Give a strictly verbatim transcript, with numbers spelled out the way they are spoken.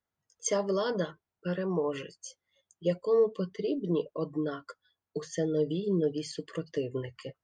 Ця влада – переможець, якому потрібні, однак, усе нові й нові супротивники.